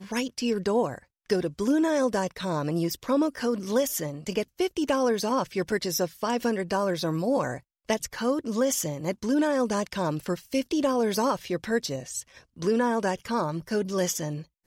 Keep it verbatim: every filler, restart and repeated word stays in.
right to your door. Go to Blue Nile dot com and use promo code LISTEN to get fifty dollars off your purchase of five hundred dollars or more. That's code LISTEN at Blue Nile dot com for fifty dollars off your purchase. Blue Nile dot com, code LISTEN.